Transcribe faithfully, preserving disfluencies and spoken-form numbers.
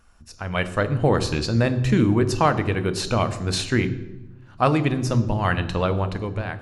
I might frighten horses, and then, too, it's hard to get a good start from the street. I'll leave it in some barn until I want to go back.